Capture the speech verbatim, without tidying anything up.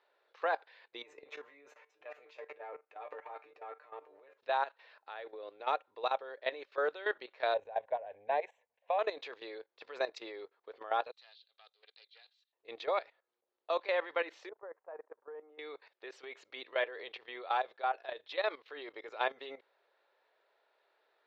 prep these interviews, so definitely check it out, dobber hockey dot com. But with that, I will not blabber any further because I've got a nice, fun interview to present to you with Murat Atesh about the Winnipeg Jets. Enjoy! Okay, everybody, super excited to bring you this week's Beat Writer interview. I've got a gem for you because I'm being